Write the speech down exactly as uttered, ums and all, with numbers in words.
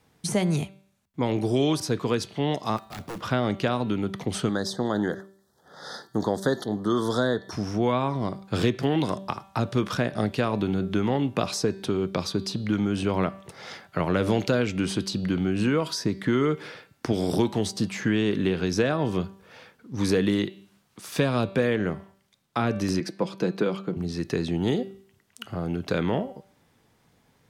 saignait. En gros, ça correspond à à peu près un quart de notre consommation annuelle. Donc en fait, on devrait pouvoir répondre à à peu près un quart de notre demande par, cette, par ce type de mesure-là. Alors l'avantage de ce type de mesure, c'est que pour reconstituer les réserves, vous allez faire appel à des exportateurs comme les États-Unis, euh, notamment,